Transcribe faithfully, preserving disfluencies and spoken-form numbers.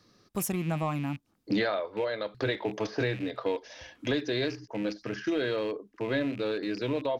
posredna vojna? Ja, vojna preko posrednikov. Glejte, jaz, ko me sprašujejo, povem, da je zelo dobro